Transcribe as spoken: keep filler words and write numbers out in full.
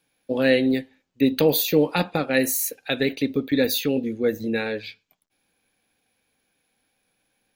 règne, des tensions apparaissent avec les populations du voisinage.